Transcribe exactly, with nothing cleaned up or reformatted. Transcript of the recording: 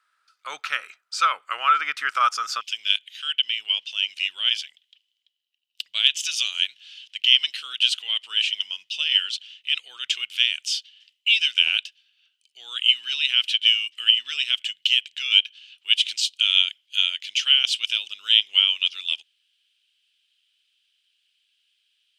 Okay, so I wanted to get your thoughts on something that occurred to me while playing V Rising. By its design, the game encourages cooperation among players in order to advance. Either that, or you really have to do, or you really have to get good, which con- uh, uh, contrasts with Elden Ring, WoW, and other levels.